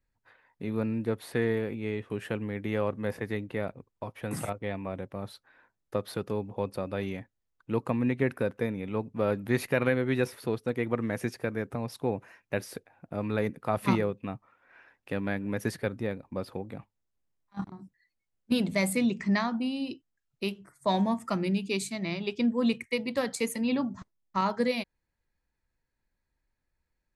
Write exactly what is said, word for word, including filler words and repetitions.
Even जब से ये सोशल मीडिया और मैसेजिंग के ऑप्शंस आ गए हमारे पास, तब से तो बहुत ज़्यादा ही है। लोग कम्युनिकेट करते नहीं है, लोग विश करने में भी जस्ट सोचते हैं कि एक बार मैसेज कर देता हूँ उसको, दैट्स मतलब काफ़ी है हाँ उतना। क्या मैं मैसेज कर दिया बस हो गया। हाँ हाँ। नहीं, वैसे लिखना भी एक फॉर्म ऑफ कम्युनिकेशन है, लेकिन वो लिखते भी तो अच्छे से नहीं, लोग भाग रहे हैं।